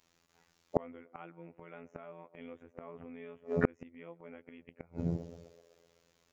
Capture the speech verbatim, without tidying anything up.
Cuando el álbum fue lanzado en los Estados Unidos, recibió buena crítica.